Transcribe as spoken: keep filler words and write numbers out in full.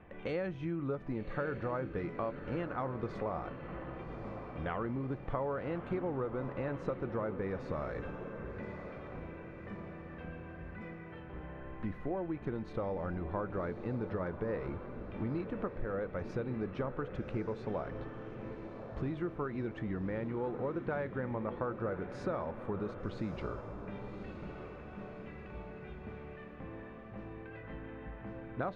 as you lift the entire drive bay up and out of the slot. Now remove the power and cable ribbon and set the drive bay aside. Before we can install our new hard drive in the drive bay, we need to prepare it by setting the jumpers to cable select. Please refer either to your manual or the diagram on the hard drive itself for this procedure. Now